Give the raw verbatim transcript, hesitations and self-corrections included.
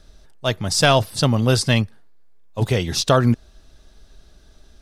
like myself, someone listening, okay, you're starting to